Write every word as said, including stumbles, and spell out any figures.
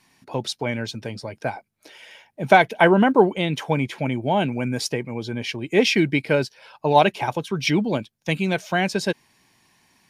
Pope splainers and things like that. In fact, I remember in twenty twenty-one when this statement was initially issued, because a lot of Catholics were jubilant, thinking that Francis had